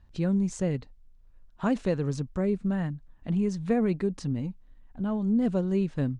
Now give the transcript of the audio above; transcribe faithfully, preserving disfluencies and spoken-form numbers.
He only said, "Highfeather is a brave man, and he is very good to me, and I will never leave him."